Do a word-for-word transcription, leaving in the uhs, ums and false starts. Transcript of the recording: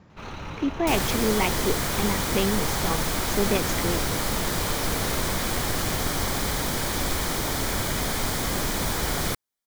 People actually like it and are playing the song, so that's great.